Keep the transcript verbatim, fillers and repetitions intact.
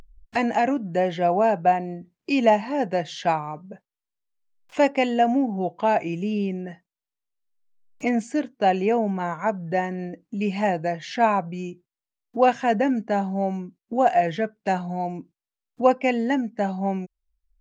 أن أرد جوابا إلى هذا الشعب، فكلموه قائلين: إن صرت اليوم عبدا لهذا الشعب وخدمتهم وأجبتهم وكلمتهم